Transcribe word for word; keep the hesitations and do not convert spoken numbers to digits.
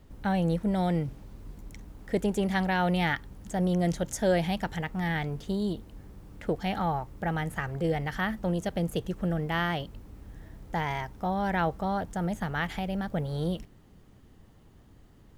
เอาอย่างนี้คุณนนท์คือจริงๆทางเราเนี่ยจะมีเงินชดเชยให้กับพนักงานที่ถูกให้ออกประมาณสามเดือนนะคะตรงนี้จะเป็นสิทธิ์ที่คุณนนท์ได้แต่ก็เราก็จะไม่สามารถให้ได้มากกว่านี้